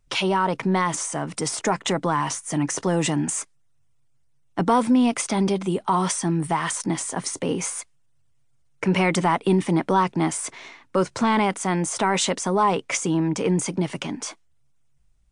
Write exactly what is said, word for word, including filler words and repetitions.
chaotic mess of destructor blasts and explosions. Above me extended the awesome vastness of space. Compared to that infinite blackness, both planets and starships alike seemed insignificant.